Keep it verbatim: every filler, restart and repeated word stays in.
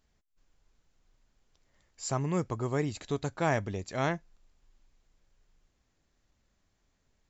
со мной поговорить кто такая блядь а